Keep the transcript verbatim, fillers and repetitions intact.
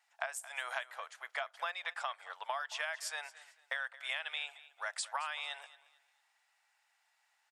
as the new head coach. We've got plenty to come here. Lamar Jackson, Eric Bieniemy, Rex Ryan,